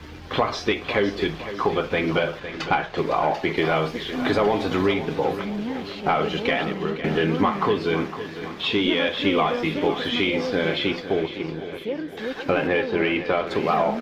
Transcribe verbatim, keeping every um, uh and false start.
plastic coated cover thing, but I took that off because I was because I wanted to read the book. I was just getting it ruined. And my cousin, she uh, she likes these books, so she's uh, she's fourteen. I lent her to read, so I took that off.